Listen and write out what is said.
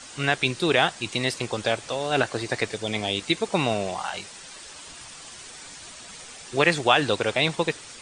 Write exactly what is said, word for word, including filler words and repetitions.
una pintura y tienes que encontrar todas las cositas que te ponen ahí. Tipo como... Ay, Where's Waldo? Creo que hay un juego que